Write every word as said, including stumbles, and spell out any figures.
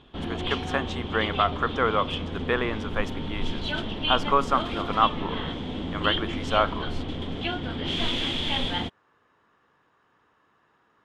which could potentially bring about crypto adoption to the billions of Facebook users, has caused something of an uproar in regulatory circles.